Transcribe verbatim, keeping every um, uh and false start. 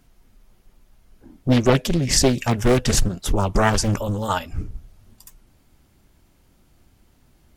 We regularly see advertisements while browsing online.